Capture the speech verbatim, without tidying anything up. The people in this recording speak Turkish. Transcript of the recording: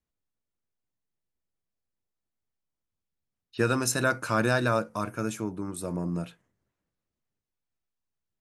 Ya da mesela Karya ile arkadaş olduğumuz zamanlar.